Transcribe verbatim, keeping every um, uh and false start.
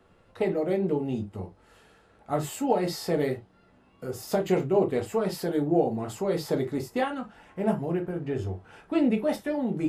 che lo rende unito al suo essere eh, sacerdote, al suo essere uomo, al suo essere cristiano, è l'amore per Gesù. Quindi questo è un